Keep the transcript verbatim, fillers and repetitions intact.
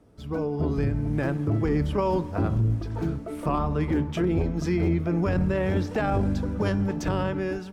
Roll in and the waves roll out. Follow your dreams even when there's doubt. When the time is